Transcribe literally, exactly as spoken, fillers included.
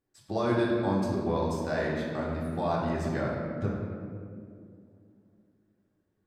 exploded onto the world stage only five years ago. The